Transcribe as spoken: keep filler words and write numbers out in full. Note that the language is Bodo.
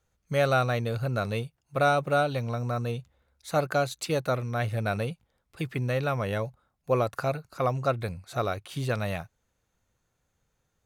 मेला नाइनो होन्नानै ब्रा ब्रा लेंलांनानै सार्कास थियेटार नायहोनानै फैफिन्नाय लामायाव बलातखार खालामगारदों साला खि जानाया।